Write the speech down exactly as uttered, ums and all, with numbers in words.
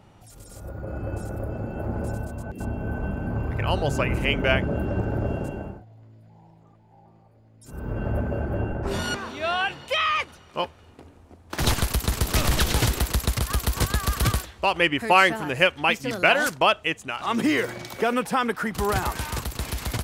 I can almost like hang back. You're dead! Oh. Thought maybe Hurt firing shot. from the hip might be better, alive? but it's not. I'm here. Got no time to creep around.